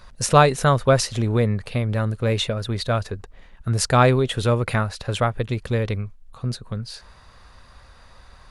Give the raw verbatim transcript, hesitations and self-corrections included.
A slight southwesterly wind came down the glacier as we started, and the sky, which was overcast, has rapidly cleared in consequence.